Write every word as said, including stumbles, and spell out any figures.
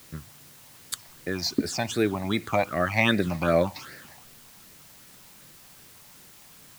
is essentially when we put our hand in the bell,